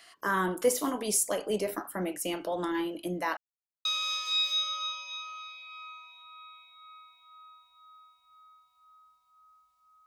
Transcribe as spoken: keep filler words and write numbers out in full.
Um, this one will be slightly different from example nine in that